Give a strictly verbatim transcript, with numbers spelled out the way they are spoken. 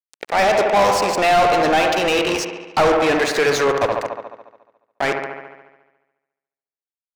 If I had the policies now in the nineteen eighties, I would be understood as a Republican, right?